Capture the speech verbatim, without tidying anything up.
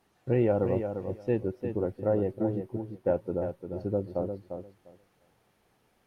Ray arvab, et seetõttu tuleks raie kuusikuks peatada ja seda ta saaks.